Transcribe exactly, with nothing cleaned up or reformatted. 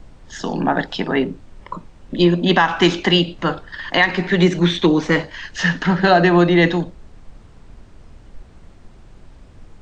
insomma, perché poi gli, gli parte il trip, e anche più disgustose, se proprio la devo dire tutta.